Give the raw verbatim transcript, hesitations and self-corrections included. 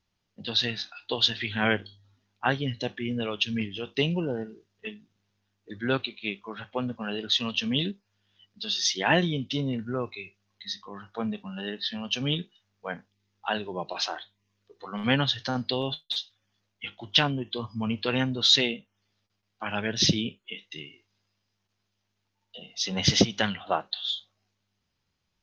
Entonces todos se fijan, a ver, alguien está pidiendo la ocho mil, yo tengo la del, el, el bloque que corresponde con la dirección ocho mil, entonces si alguien tiene el bloque que se corresponde con la dirección ocho mil, bueno, algo va a pasar. Por lo menos están todos escuchando y todos monitoreándose para ver si este, eh, se necesitan los datos.